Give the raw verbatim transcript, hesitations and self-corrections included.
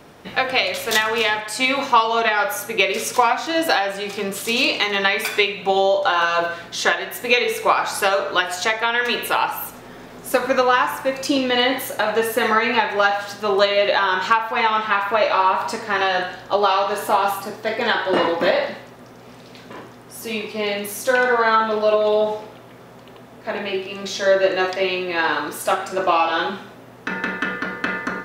Okay, so now we have two hollowed out spaghetti squashes, as you can see, and a nice big bowl of shredded spaghetti squash. So let's check on our meat sauce. So for the last fifteen minutes of the simmering, I've left the lid um, halfway on, halfway off to kind of allow the sauce to thicken up a little bit. So you can stir it around a little, kind of making sure that nothing um, stuck to the bottom.